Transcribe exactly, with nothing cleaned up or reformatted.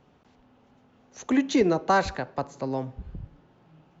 включи наташка под столом